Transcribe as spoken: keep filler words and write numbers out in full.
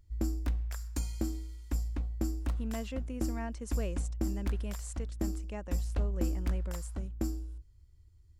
He measured these around his waist and then began to stitch them together slowly and laboriously.